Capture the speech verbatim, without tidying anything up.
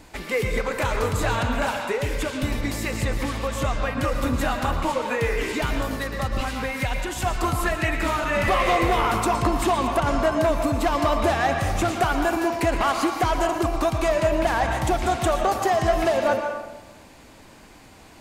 এবার কালো চান রাতে জমি বিশেষে ঘুরবো সবাই নতুন জামা পরে আনন্দের বা ভাঙবে আছো সকল শ্রেণীর ঘরে বাবা মা যখন সন্তানদের নতুন জামা দেয় সন্তানদের মুখের হাসি তাদের দুঃখ কেড়ে নেয় ছোট ছোট ছেলে মেয়েরা